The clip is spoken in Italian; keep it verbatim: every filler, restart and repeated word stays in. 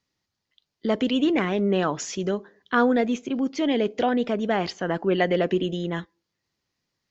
La piridina N-ossido ha una distribuzione elettronica diversa da quella della piridina.